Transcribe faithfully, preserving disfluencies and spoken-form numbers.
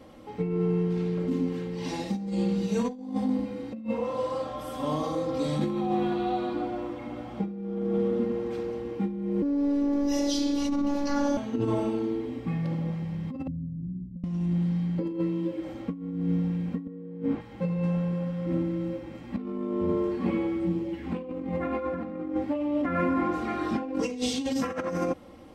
Wishes